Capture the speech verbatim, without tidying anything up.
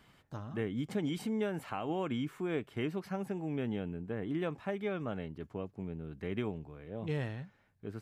네, 이천이십 년 사월 이후에 계속 상승 국면이었는데 일 년 팔 개월 만에 이제 보합 국면으로 내려온 거예요. 예. 그래서